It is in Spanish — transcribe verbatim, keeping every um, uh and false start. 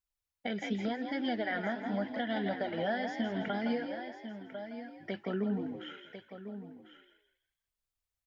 El siguiente diagrama muestra a las localidades en un radio de de Columbus.